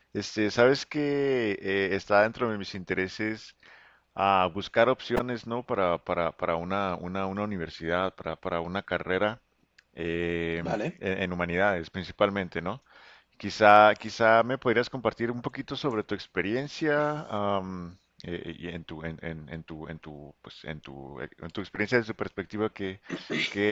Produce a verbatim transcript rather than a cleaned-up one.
Este, sabes que eh, está dentro de mis intereses a buscar opciones, ¿no? Para, para, para una, una, una universidad, para, para una carrera eh, Vale. en, en humanidades principalmente, ¿no? Quizá, quizá me podrías compartir un poquito sobre tu experiencia am, eh, y en tu, en, en, en tu, en tu, pues, en tu, en tu experiencia desde tu perspectiva, ¿qué, qué